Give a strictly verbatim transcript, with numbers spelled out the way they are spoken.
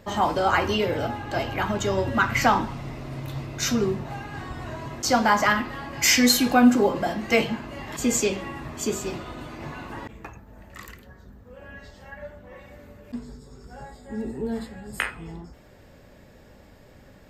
好的 idea 了，对，然后就马上出炉。希望大家持续关注我们，对，谢谢，谢谢。嗯，那什么词？